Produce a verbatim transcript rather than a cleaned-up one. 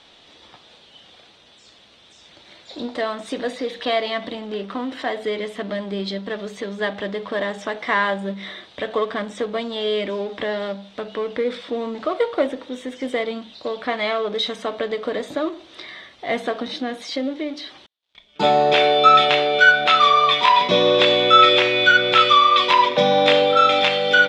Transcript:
Então, se vocês querem aprender como fazer essa bandeja para você usar para decorar a sua casa, para colocar no seu banheiro, ou para pôr perfume, qualquer coisa que vocês quiserem colocar nela ou deixar só para decoração, é só continuar assistindo o vídeo.